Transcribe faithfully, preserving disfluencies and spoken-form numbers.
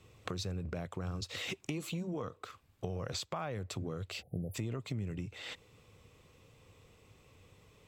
presented backgrounds. If you work or aspire to work in the theater community,